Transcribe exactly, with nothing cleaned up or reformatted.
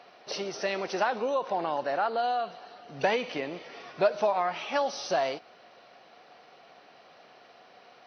cheese sandwiches. I grew up on all that. I love bacon, but for our health's sake,